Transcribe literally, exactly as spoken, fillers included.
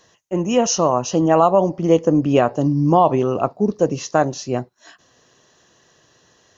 En dir açò assenyalava un pillet enviat en mòbil a curta distància.